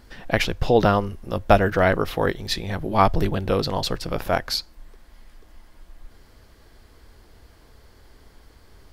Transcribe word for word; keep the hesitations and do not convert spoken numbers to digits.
actually pull down a better driver for it. You can see you have wobbly windows and all sorts of effects.